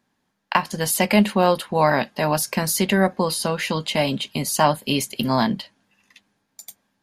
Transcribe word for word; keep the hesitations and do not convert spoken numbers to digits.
After the Second World War there was considerable social change in south-east England.